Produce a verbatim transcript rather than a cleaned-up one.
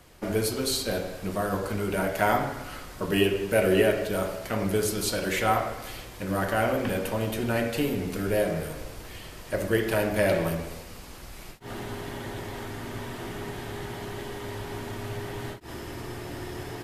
Visit us at navarro canoe dot com, or be it better yet, uh, come and visit us at our shop in Rock Island at twenty-two nineteen third Avenue. Have a great time paddling.